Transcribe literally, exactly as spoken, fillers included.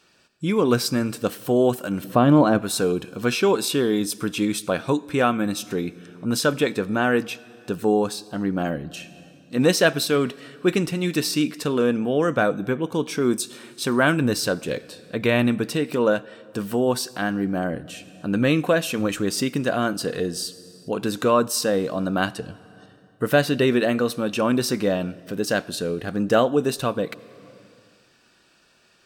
You are listening to the fourth and final episode of a short series produced by Hope P R Ministry on the subject of marriage, divorce, and remarriage. In this episode, we continue to seek to learn more about the biblical truths surrounding this subject, again in particular, divorce and remarriage. And the main question which we are seeking to answer is, what does God say on the matter? Professor David Engelsmer joined us again for this episode, having dealt with this topic